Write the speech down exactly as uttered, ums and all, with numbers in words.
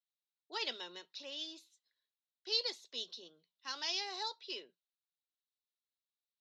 Wait a moment, please. Peter speaking. How may I help you?